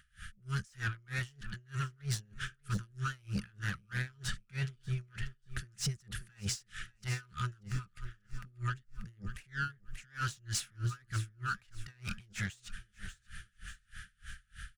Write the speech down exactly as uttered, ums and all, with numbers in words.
once have imagined of another reason for the lay of that round, good-humored, contented face down on the book board than pure drowsiness for lack of work-day interest.